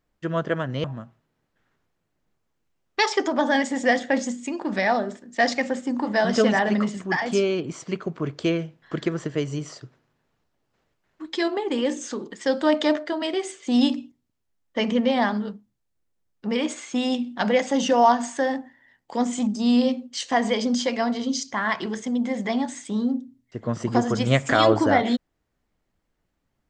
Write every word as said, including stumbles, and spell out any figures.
de uma outra maneira. Você acha que eu tô passando necessidade por causa de cinco velas? Você acha que essas cinco velas Então tiraram a minha explica o necessidade? porquê, explica o porquê, por que você fez isso. Porque eu mereço. Se eu tô aqui é porque eu mereci. Tá entendendo? Eu mereci abrir essa jossa, conseguir fazer a gente chegar onde a gente tá. E você me desdenha assim, Você por conseguiu causa por de minha cinco causa. velhinhos.